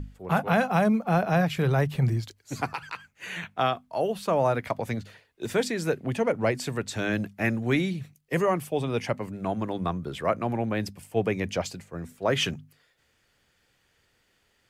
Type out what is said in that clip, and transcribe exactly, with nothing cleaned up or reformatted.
For what I, I, I'm, I actually like him these days. uh, also, I'll add a couple of things. The first is that we talk about rates of return, and we everyone falls into the trap of nominal numbers, right? Nominal means before being adjusted for inflation.